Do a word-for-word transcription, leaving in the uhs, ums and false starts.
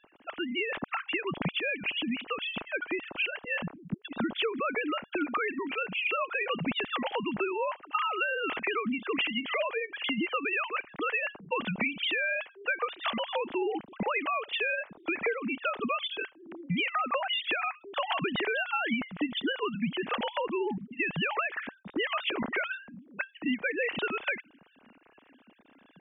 Ale nie, takie odbicie jak rzeczywistość, jak wysuszenie. Zwróćcie uwagę na tylko jedną rzecz, że okej, okay, odbicie samochodu było, ale za kierownicą siedzi człowiek, siedzi sobie ziomek, no nie? Odbicie tego samochodu w moim aucie, to jest kierownica, zobaczcie. Nie ma gościa, to ma być realistyczne odbicie samochodu. Jest ziomek, nie ma śrubka. I wejdę jeszcze w efekt.